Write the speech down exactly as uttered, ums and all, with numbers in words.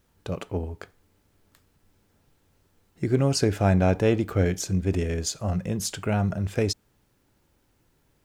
dot org. You can also find our daily quotes and videos on Instagram and Facebook.